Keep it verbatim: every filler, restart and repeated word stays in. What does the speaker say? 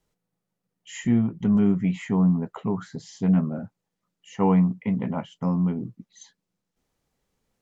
Choose the movie showing the closest cinema showing international movies.